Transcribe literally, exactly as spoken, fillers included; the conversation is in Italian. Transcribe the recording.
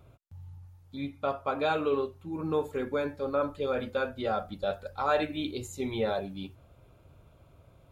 Il pappagallo notturno frequenta un'ampia varietà di habitat aridi e semiaridi.